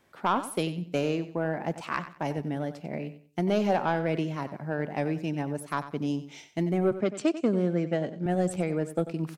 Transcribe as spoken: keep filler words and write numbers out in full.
crossing, they were attacked by the military, and they had already had heard everything that was happening, and they were particularly, the military was looking